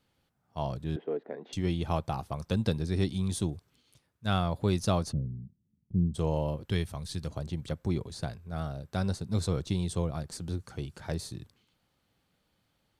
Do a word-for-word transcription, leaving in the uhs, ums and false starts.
哦，就是说可能七月一号打房等等的这些因素，那会造成就是说对房市的环境比较不友善。那当然那时候那时候有建议说啊，是不是可以开始